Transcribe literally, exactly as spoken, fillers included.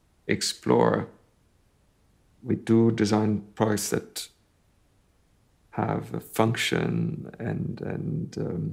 explore. We do design products that have a function and, and um,